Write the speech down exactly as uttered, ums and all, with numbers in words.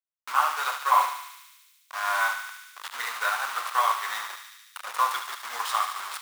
Mandela frog, uh, which means the Hemba frog in English. I thought to put more songs